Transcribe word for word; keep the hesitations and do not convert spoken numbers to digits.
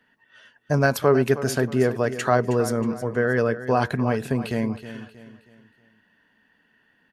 And that's why and we that's get this idea of like tribalism, tribalism or very like black and white thinking. thinking.